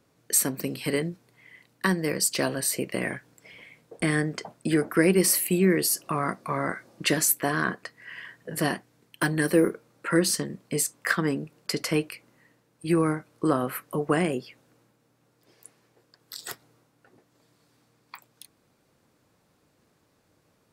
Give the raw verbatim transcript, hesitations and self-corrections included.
something hidden, and there's jealousy there. And your greatest fears are, are just that, that another person is coming to take your love away.